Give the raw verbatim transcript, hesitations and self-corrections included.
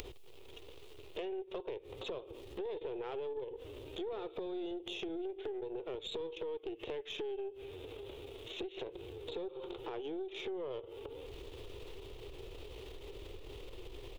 And okay, so there's another way. You are going to implement a social detection system. So are you sure